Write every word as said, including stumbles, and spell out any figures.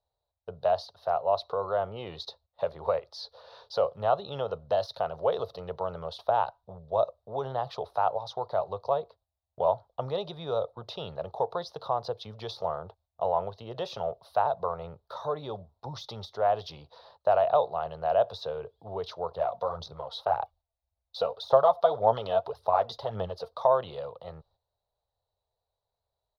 The best fat loss program used heavy weights. So now that you know the best kind of weightlifting to burn the most fat, what would an actual fat loss workout look like? Well, I'm going to give you a routine that incorporates the concepts you've just learned, along with the additional fat-burning, cardio-boosting strategy that I outlined in that episode, which workout burns the most fat. So start off by warming up with five to ten minutes of cardio and